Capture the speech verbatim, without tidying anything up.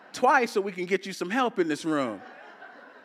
twice so we can get you some help in this room.